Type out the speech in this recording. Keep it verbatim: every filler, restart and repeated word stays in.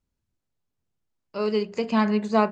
Öylelikle kendine güzel